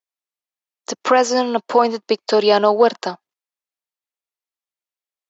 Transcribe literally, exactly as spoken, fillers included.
The president appointed Victoriano Huerta.